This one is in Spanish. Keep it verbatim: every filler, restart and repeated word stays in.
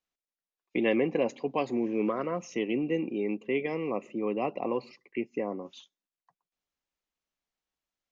Finalmente las tropas musulmanas se rinden y entregan la ciudad a los cristianos.